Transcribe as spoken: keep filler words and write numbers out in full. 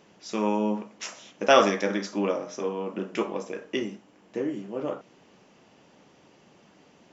so that time I was in a Catholic school lah so the joke was that eh Terry why not